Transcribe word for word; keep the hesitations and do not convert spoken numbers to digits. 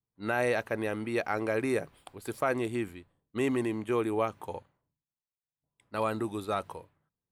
naye akaniambia, angalia, usifanye hivi, mimi ni mjoli wako na wa ndugu zako.